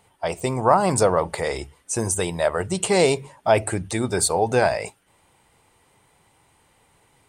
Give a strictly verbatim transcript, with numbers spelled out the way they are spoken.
I think rinds are okay. Since they never decay, I could do this all day.